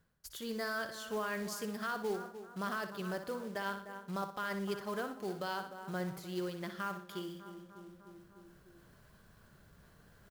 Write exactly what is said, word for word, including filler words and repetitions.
ꯁ꯭ꯇꯔꯤꯅ ꯁ꯭ꯋꯔꯟ ꯁꯤꯡꯍꯕꯨ ꯃꯍꯥꯛꯀꯤ ꯃꯇꯨꯡꯗ ꯃꯄꯥꯟꯒꯤ ꯊꯧꯔꯝ ꯄꯨꯕ ꯃꯟꯇ꯭ꯔꯤ ꯑꯣꯏꯅ ꯍꯥꯞꯈꯤ꯫